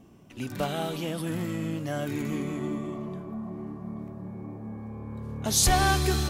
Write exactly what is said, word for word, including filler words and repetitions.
Les barrières une à une. À chaque